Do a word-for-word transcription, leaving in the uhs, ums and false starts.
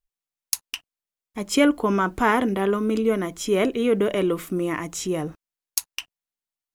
Achiel kuom apar ndalo milion achiel iyudo eluf mia achiel.